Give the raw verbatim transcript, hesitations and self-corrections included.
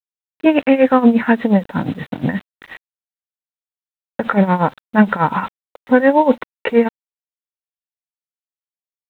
で映画を見始めたんですよね。だからなんかそれを契約